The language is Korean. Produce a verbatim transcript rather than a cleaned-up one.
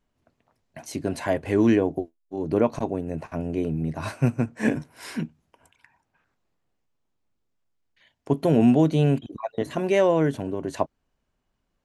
지금 잘 배우려고 노력하고 있는 단계입니다. 보통 온보딩 기간을 삼 개월 정도를